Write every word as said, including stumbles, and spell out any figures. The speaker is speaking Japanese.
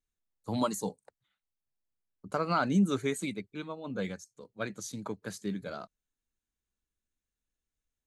ほんまにそう。ただな、人数増えすぎて車問題がちょっと割と深刻化しているから、